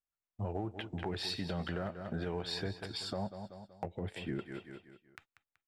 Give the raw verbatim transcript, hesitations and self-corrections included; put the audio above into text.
Route Boissy d'Anglas, zéro sept, cent Roiffieux